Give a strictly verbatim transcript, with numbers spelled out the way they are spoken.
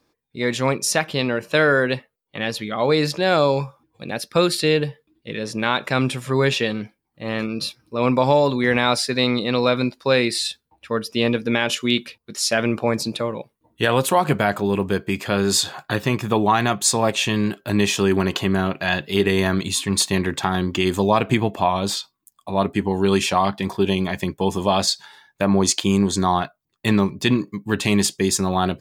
you're joint second or third. And as we always know, when that's posted, it does not come to fruition. And lo and behold, we are now sitting in eleventh place towards the end of the match week with seven points in total. Yeah, let's rock it back a little bit, because I think the lineup selection initially when it came out at eight a.m. Eastern Standard Time gave a lot of people pause. A lot of people really shocked, including I think both of us, that Moise Kean was not in the didn't retain his space in the lineup